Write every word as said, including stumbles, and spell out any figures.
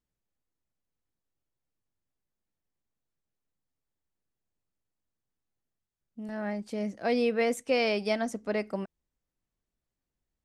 No manches. Oye, ¿y ves que ya no se puede comer?